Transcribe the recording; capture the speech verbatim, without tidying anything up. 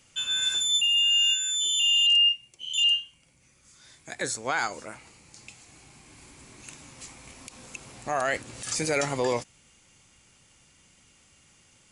That is loud. Alright, since I don't have a little